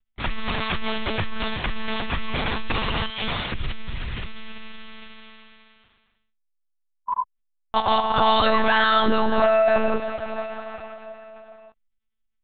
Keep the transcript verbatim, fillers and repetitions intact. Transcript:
All around the world.